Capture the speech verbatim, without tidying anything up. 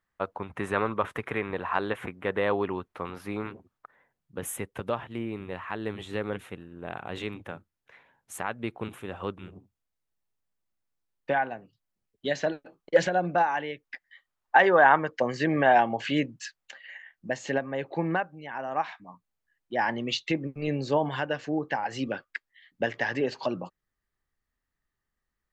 كنت زمان بفتكر ان الحل في الجداول والتنظيم، بس اتضح لي ان الحل مش دايما في الاجندة، ساعات بيكون في الهدن. فعلا. يا سلام، يا سلام بقى عليك. ايوه يا عم، التنظيم مفيد بس لما يكون مبني على رحمة. يعني مش تبني نظام هدفه تعذيبك، بل تهدئة قلبك.